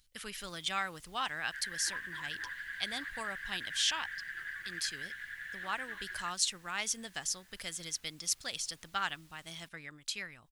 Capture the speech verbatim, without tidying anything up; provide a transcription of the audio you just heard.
If we fill a jar with water up to a certain height, and then pour a pint of shot into it, the water will be caused to rise in the vessel because it has been displaced at the bottom by the heavier material.